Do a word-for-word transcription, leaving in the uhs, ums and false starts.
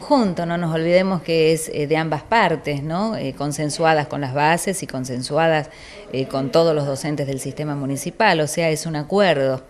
Junto, no nos olvidemos que es de ambas partes, ¿no? Eh, consensuadas con las bases y consensuadas eh, con todos los docentes del sistema municipal, o sea, es un acuerdo.